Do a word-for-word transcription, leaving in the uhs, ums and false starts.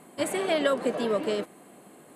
Ese es el objetivo, que